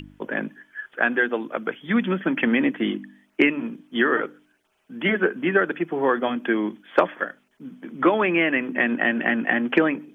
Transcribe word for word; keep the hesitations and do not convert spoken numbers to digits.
in. And there's a, a huge Muslim community in Europe. These are, these are the people who are going to suffer. Going in and, and, and, and, and killing